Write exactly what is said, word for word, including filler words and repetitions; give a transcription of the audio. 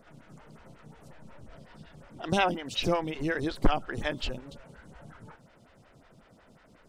I'm having him show me here his comprehension.